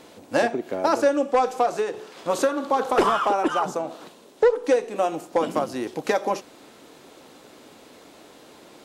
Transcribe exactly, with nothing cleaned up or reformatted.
Né? Ah, você não pode fazer, você não pode fazer uma paralisação. Por que que nós não podemos fazer? Porque a Constituição